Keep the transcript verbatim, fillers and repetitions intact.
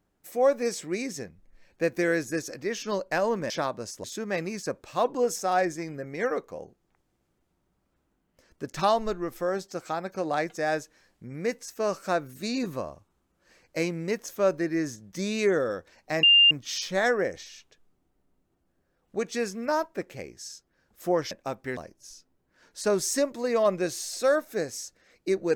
For this reason, that there is this additional element, Shabbos L'Sumei Nisa, publicizing the miracle, the Talmud refers to Hanukkah lights as mitzvah chaviva, a mitzvah that is dear and cherished, which is not the case for of lights. So simply on the surface, it would